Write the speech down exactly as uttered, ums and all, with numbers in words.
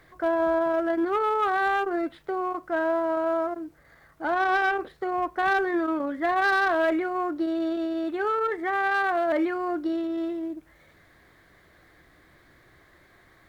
Kalnu augstu kalnu, augstu kalnu žaliu giriu, žaliu giriu.